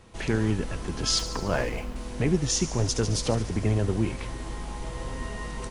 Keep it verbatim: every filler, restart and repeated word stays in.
period at the display. Maybe the sequence doesn't start at the beginning of the week.